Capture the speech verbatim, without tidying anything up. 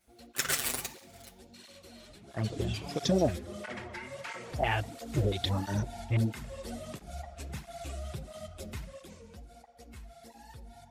Thank you. What's that? Add Daytona. And